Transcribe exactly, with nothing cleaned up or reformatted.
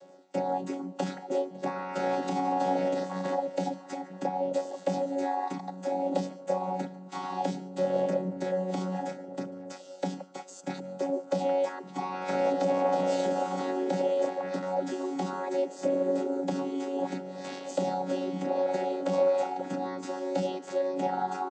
Tell me, baby, what does it need to know?